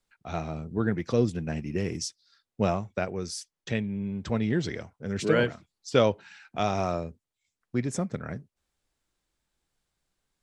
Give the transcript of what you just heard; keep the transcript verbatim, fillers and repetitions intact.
Uh, we're going to be closed in ninety days. Well, that was ten, twenty years ago, and they're still right. around. So uh, we did something right.